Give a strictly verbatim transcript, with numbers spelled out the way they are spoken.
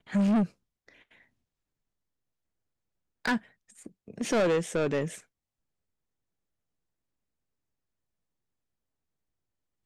あ、そそうです、そうです。